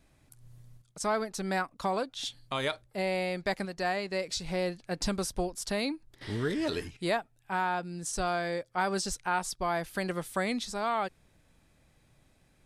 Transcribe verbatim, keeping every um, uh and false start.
So I went to Mount College. Oh, yep. And back in the day, they actually had a timber sports team. Really? Yep. Um, so I was just asked by a friend of a friend. She's like, oh,